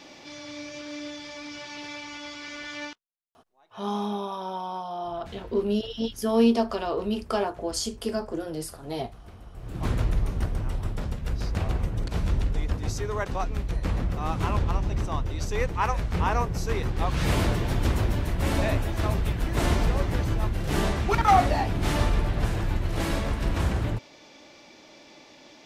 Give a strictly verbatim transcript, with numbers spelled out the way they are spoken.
はあ、いや、海沿いだから海からこう湿気が来るんですかね。Do you, do you see the red button? Uh, I don't. I don't think it's on. Do you see it? I don't. I don't see it. Okay. Hey, so if you show yourself, where are they?